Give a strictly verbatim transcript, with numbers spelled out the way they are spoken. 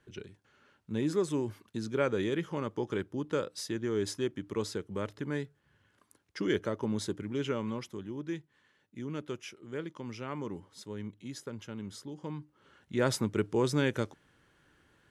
Na izlazu iz grada Jerihona pokraj puta sjedio je slijepi prosjak Bartimej, čuje kako mu se približava mnoštvo ljudi i unatoč velikom žamoru svojim istančanim sluhom jasno prepoznaje kako